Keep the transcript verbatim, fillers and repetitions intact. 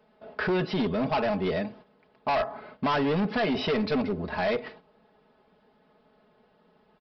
科技文化亮点。二，马云再现政治舞台。